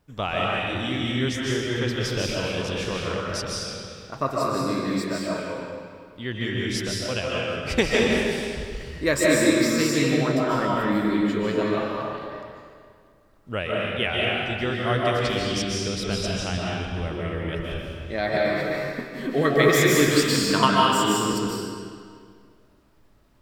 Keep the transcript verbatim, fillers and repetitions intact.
By, By you, your, your Christmas special is a shorter episode. I thought this was a New Year's special. Your New Year's special, whatever. Yeah, saving, saving more time for you to enjoy them. Right, right. Yeah. yeah. Your, our gift to you is to go spend some time with whoever you're with. Yeah, okay. Or basically just not listen.